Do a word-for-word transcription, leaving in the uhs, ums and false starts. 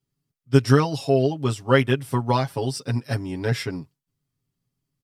The drill hall was raided for rifles and ammunition.